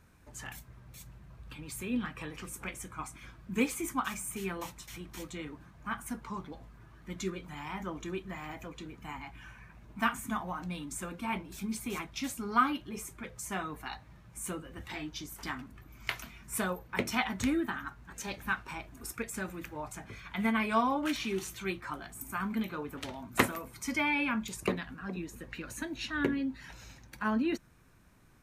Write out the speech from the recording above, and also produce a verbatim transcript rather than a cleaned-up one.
So, can you see, like a little spritz across? This is what I see a lot of people do. That's a puddle. They do it there, they'll do it there, they'll do it there. That's not what I mean. So again, can you see I just lightly spritz over so that the page is damp. So I, I do that, I take that pet, spritz over with water, and then I always use three colours. So I'm going to go with the warm. So for today I'm just going to, I'll use the Pure Sunshine, I'll use